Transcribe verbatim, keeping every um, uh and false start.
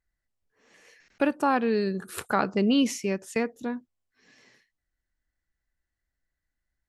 para estar eh, focada nisso e etcétera.